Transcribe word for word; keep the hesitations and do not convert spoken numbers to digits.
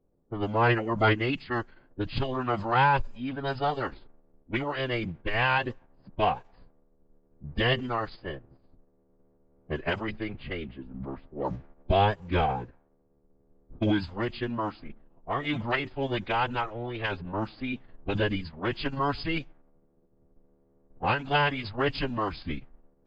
to the mind or by nature the children of wrath, even as others. We were in a bad spot, dead in our sins. And everything changes in verse four. But God, who is rich in mercy. Aren't you grateful that God not only has mercy, but that He's rich in mercy? I'm glad He's rich in mercy.